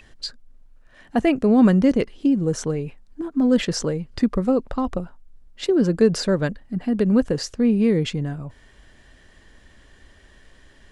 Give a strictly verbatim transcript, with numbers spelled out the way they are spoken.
I think the woman did it heedlessly, not maliciously, to provoke Papa. She was a good servant, and had been with us three years, you know.